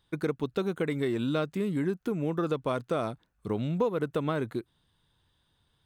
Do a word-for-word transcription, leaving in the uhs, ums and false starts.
இருக்கிற புத்தக கடைங்க எல்லாத்தையும் இழுத்து மூடுறத பார்த்தா ரொம்ப வருத்தமா இருக்கு.